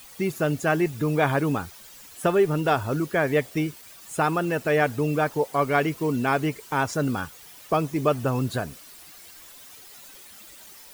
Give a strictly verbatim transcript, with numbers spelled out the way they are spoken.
ती सञ्चालित डुङ्गाहरूमा सबैभन्दा हलुका व्यक्ति सामान्यतया डुङ्गाको अगाडिको नाविक आसनमा पङ्क्तिबद्ध हुन्छन्।